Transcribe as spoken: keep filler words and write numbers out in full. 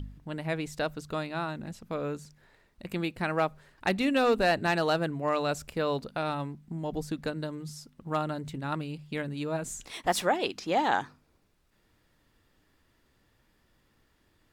when heavy stuff is going on, I suppose. It can be kind of rough. I do know that nine eleven more or less killed um, Mobile Suit Gundam's run on Toonami here in the U S. That's right, yeah.